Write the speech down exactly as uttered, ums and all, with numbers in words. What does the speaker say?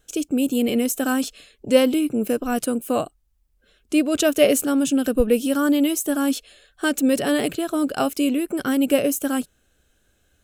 Medien in Österreich der Lügenverbreitung vor. Die Botschaft der Islamischen Republik Iran in Österreich hat mit einer Erklärung auf die Lügen einiger Österreicher